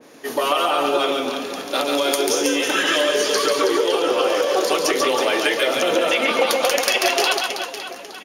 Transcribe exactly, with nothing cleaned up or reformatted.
要把幸運幸運是呢個上邊安排所承諾嚟的。